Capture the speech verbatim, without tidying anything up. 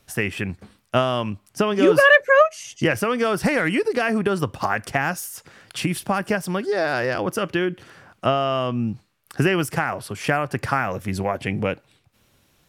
station. Um, someone goes, you got approached? Yeah, someone goes, hey, are you the guy who does the podcasts, Chiefs podcast? I'm like, yeah, yeah. What's up, dude? Um, his name was Kyle, so shout out to Kyle if he's watching. But